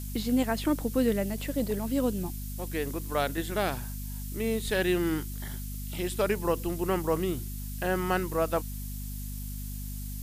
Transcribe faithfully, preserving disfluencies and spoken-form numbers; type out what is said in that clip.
génération à propos de la nature et de l'environnement. Okay, good brandis lah. Mi serim history bro tumbunan bro mi. Eman brother